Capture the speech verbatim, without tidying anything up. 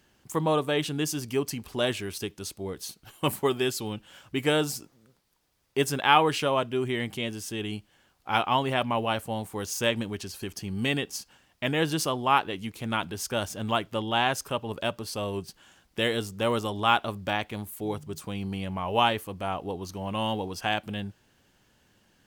For motivation, this is guilty pleasure, Stick to Sports, for this one, because it's an hour show I do here in Kansas City. I only have my wife on for a segment, which is fifteen minutes, and there's just a lot that you cannot discuss. And like the last couple of episodes, there is there was a lot of back and forth between me and my wife about what was going on, what was happening.